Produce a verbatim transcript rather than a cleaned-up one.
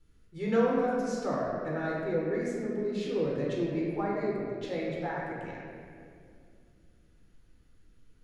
You know enough to start, and I feel reasonably sure that you'll be quite able to change back again.